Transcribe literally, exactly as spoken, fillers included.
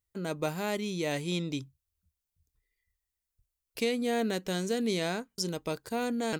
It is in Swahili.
na bahari ya Hindi. Kenya na Tanzania zinapakana